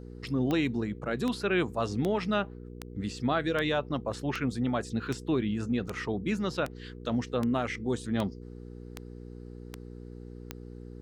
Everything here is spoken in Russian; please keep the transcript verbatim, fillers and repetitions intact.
лейблы и продюсеры, возможно, весьма вероятно, послушаем занимательных историй из недр шоу-бизнеса, потому что наш гость в нем